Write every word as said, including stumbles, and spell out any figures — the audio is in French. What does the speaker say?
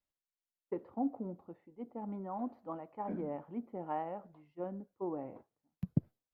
Cette rencontre fut déterminante dans la carrière littéraire du jeune poète.